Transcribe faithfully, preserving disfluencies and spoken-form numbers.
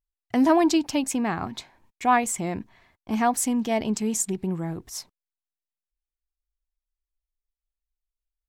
And then Wenji takes him out, dries him, and helps him get into his sleeping robes.